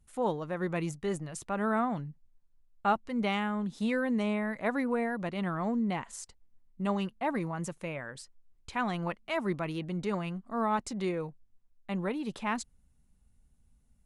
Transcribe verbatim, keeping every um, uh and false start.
full of everybody's business but her own. Up and down, here and there, everywhere but in her own nest, knowing everyone's affairs, telling what everybody had been doing or ought to do, and ready to cast